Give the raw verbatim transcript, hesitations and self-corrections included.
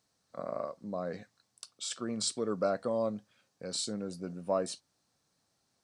uh, my screen splitter back on as soon as the device